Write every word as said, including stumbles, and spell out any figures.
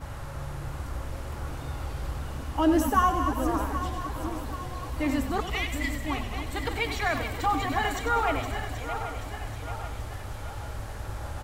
On the side of the garage, there's this little access point. Took a picture of it. Told you to put a screw in it.